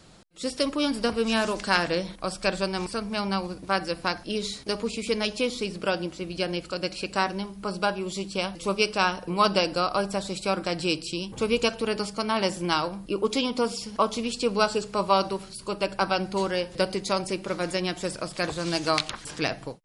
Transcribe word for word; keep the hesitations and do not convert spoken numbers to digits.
Przystępując do wymiaru kary oskarżonemu, sąd miał na uwadze fakt, iż dopuścił się najcięższej zbrodni przewidzianej w kodeksie karnym, pozbawił życia człowieka młodego, ojca sześciorga dzieci, człowieka, który doskonale znał i uczynił to z oczywiście błahych powodów wskutek awantury dotyczącej prowadzenia przez oskarżonego sklepu.